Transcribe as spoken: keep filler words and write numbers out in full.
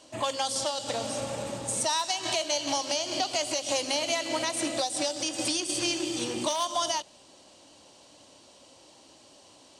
con nosotros. Saben que en el momento que se genere alguna situación difícil, incómoda,